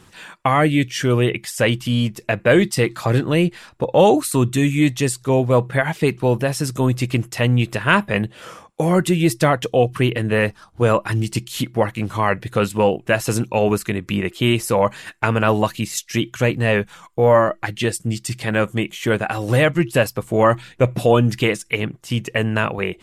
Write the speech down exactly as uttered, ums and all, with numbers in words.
Are you truly excited about it currently? But also, do you just go, well, perfect, well, this is going to continue to happen? Or do you start to operate in the, well, I need to keep working hard because, well, this isn't always going to be the case, or I'm in a lucky streak right now, or I just need to kind of make sure that I leverage this before the pond gets emptied in that way.